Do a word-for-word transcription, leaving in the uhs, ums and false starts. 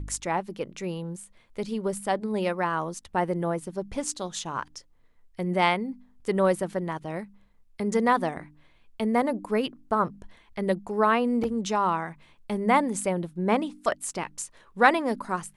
extravagant dreams that he was suddenly aroused by the noise of a pistol shot, and then the noise of another, and another, and then a great bump and a grinding jar, and then the sound of many footsteps running across